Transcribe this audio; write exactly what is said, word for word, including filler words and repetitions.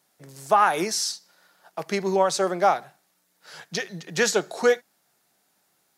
vice of people who aren't serving God. J- just a quick